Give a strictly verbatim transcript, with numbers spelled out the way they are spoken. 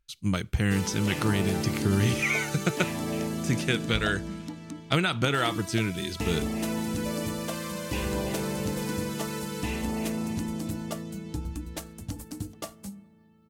my parents immigrated to Korea to get better, I mean, not better opportunities, but